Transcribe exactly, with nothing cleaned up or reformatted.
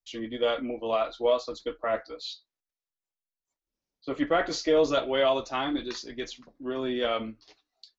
So you do that and move a lot as well, so it's good practice. So if you practice scales that way all the time, it just it gets really um,